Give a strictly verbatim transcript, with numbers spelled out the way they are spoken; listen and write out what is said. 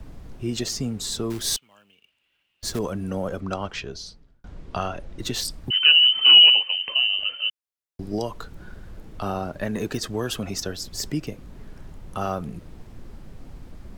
He just seems so smarmy, so annoying, obnoxious. Uh, it just look, uh, and it gets worse when he starts speaking. Um,